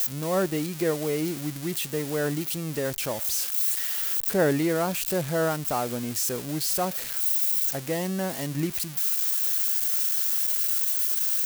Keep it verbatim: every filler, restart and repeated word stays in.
nor the eager way with which they were licking their chops. Curly rushed her antagonist, who struck again and leaped